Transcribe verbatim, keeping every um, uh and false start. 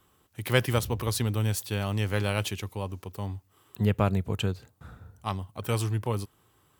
Kvety vás poprosíme doneste, ale nie veľa, radšej čokoládu potom. Nepárny počet. Áno, a teraz už mi povedz.